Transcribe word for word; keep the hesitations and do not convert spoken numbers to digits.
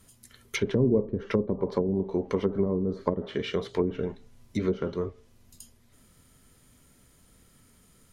Przeciągła pieszczota pocałunku, pożegnalne zwarcie się spojrzeń i wyszedłem.